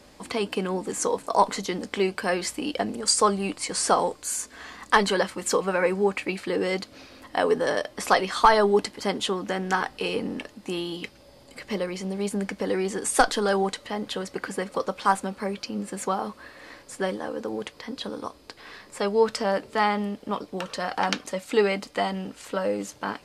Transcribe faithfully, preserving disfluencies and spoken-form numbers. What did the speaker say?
of taking all the sort of the oxygen, the glucose, the um, your solutes, your salts, and you're left with sort of a very watery fluid uh, with a slightly higher water potential than that in the capillaries. And the reason the capillaries are such a low water potential is because they've got the plasma proteins as well, so they lower the water potential a lot. So water then, not water, um, so fluid then flows back